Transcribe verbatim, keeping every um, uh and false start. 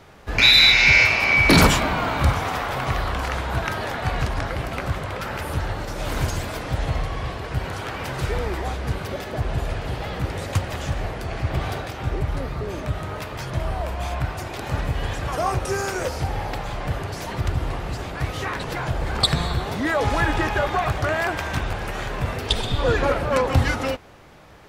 Yeah, way to get that rock, man!